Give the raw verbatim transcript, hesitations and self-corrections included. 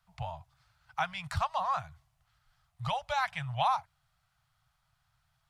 football. I mean, come on. Go back and watch.